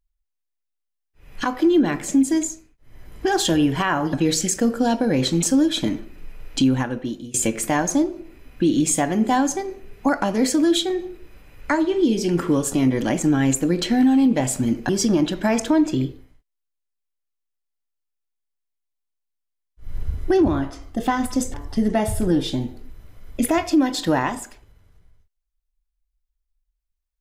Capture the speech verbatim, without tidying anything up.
How can you Mac Synsys? We'll show you how of your Cisco collaboration solution. Do you have a B E six thousand, B E seven thousand, or other solution? Are you using Cool Standard to maximize the return on investment using Enterprise twenty? We want the fastest to the best solution. Is that too much to ask?